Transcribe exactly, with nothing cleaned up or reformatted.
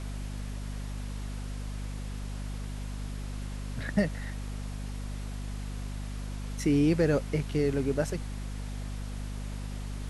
Sí, pero es que lo que pasa es